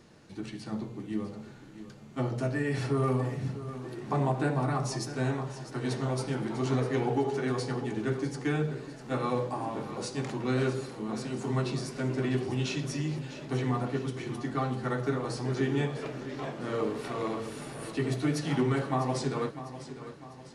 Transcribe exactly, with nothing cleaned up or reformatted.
Můžete přijít se na to podívat. Tady pan Maté má rád systém, takže jsme vlastně vytvořili takový logo, který je vlastně hodně didaktické a vlastně tohle je vlastně informační systém, který je v Unišicích, takže má taky jako spíš rustikální charakter, ale samozřejmě v, v těch historických domech má vlastně daleko.